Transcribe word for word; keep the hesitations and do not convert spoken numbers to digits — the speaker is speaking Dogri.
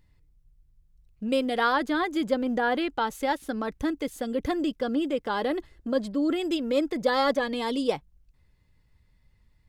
में नराज आं जे जमींदारें पासेआ समर्थन ते संगठन दी कमी दे कारण मजदूरें दी मेह्नत जाया जाने आह्‌ली ऐ।